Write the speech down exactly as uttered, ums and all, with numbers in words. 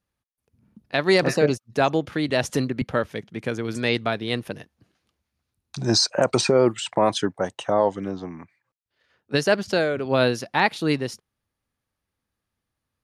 Every episode is double predestined to be perfect because it was made by the infinite. This episode was sponsored by Calvinism. This episode was actually this